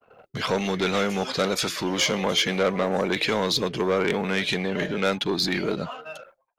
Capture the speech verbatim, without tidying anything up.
میخوام مدل های مختلف فروش ماشین در ممالک آزاد رو برای اونایی که نمیدونن توضیح بدم.